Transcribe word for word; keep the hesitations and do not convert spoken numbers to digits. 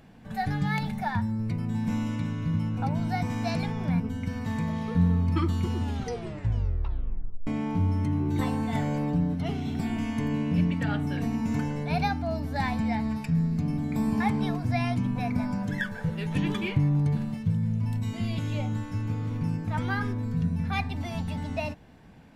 Canım harika. Havuza gidelim mi? Hayır. Ne bir daha söyle. Merhaba uzaylı. Hadi uzaya gidelim. Öbürü kim? Büyücü. Tamam. Hadi büyücü gidelim.